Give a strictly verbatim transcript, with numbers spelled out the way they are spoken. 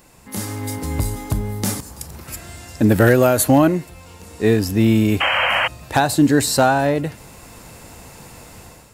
And the very last one is the passenger side